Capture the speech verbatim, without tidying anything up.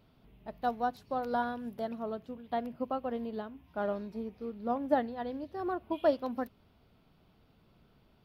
একটা ওয়াচ পরলাম, দেন হলো চুলটা আমি খোপা করে নিলাম, কারণ যেহেতু লং জার্নি, আর এমনিতে আমার খোপাই কমফর্ট।